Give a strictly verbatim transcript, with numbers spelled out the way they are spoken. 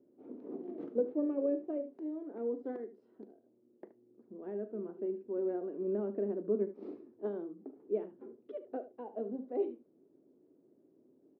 Look for my website soon. I will start uh, right up in my face, boy. Well, let me know. I could have had a booger. Um, yeah, get up out of the face.